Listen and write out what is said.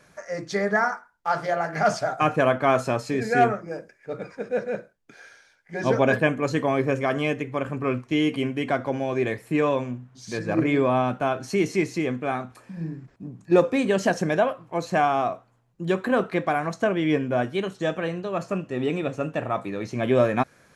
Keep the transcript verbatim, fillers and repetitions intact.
Echera hacia la casa. Hacia la casa, sí, sí. Claro que... que O eso... por ejemplo, así como dices Gañetic, por ejemplo, el tic indica como dirección, desde Sí. arriba, tal. Sí, sí, sí, en plan. Mm. Lo pillo, o sea, se me da. O sea, yo creo que para no estar viviendo allí lo estoy aprendiendo bastante bien y bastante rápido y sin ayuda de nada.